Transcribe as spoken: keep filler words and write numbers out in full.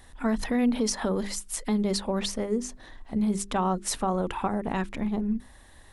Arthur and his hosts and his horses and his dogs followed hard after him.